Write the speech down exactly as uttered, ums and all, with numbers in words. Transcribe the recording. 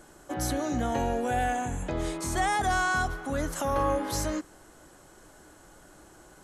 to nowhere, set up with hopes and